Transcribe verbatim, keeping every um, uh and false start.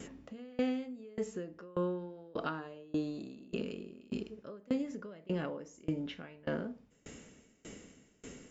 ten years ago, I oh ten years ago I think I was in China.